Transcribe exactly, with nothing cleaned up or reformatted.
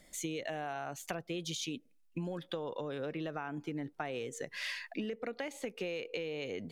sì, eh, strategici molto rilevanti nel paese. Le proteste che eh,